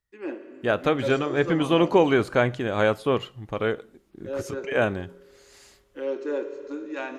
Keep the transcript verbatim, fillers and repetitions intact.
Değil mi? Ya tabii canım, Yaşadığımız hepimiz onu zamanlarda. kolluyoruz kanki. Hayat zor. Para Evet, kısıtlı evet. yani. Evet, evet. Yani